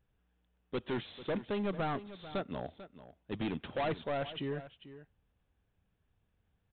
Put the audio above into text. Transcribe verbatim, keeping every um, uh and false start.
But there's but something, there's something about, about Sentinel. Sentinel. They beat them twice, twice last year. Last year.